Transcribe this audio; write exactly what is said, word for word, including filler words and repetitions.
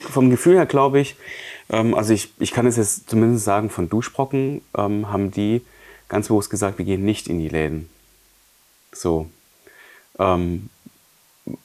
vom Gefühl her glaube ich, ähm, also ich, ich kann es jetzt zumindest sagen, von Duschbrocken ähm, haben die ganz bewusst gesagt, wir gehen nicht in die Läden. So. Ähm,